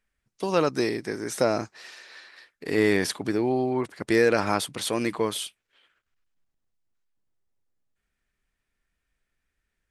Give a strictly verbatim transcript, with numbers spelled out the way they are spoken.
Todas las de, de, de esta eh, Scooby-Doo, Picapiedra, ajá, Supersónicos.